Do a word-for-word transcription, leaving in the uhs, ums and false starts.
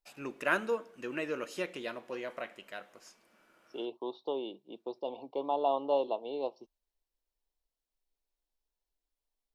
lucrando de una ideología que ya no podía practicar, pues. Sí, justo, y, y pues también qué mala onda de la amiga, pues,